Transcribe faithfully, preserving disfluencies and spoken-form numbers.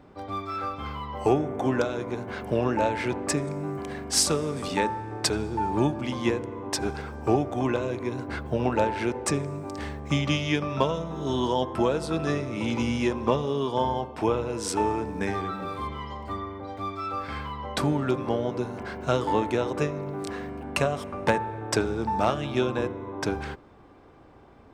Au goulag, on l'a jeté, soviète, oubliette. Au goulag, on l'a jeté, il y est mort empoisonné, il y est mort empoisonné. Tout le monde a regardé, carpette, marionnette.